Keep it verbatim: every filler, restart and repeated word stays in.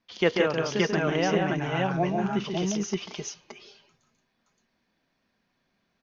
qui atteignent de cette manière, manière, manque d'efficacité.